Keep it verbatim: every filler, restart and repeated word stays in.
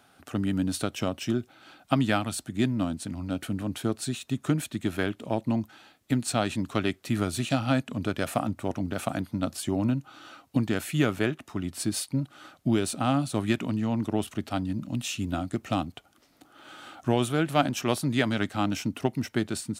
Premierminister Churchill, am Jahresbeginn neunzehnhundertfünfundvierzig die künftige Weltordnung im Zeichen kollektiver Sicherheit unter der Verantwortung der Vereinten Nationen und der vier Weltpolizisten U S A, Sowjetunion, Großbritannien und China geplant. Roosevelt war entschlossen, die amerikanischen Truppen spätestens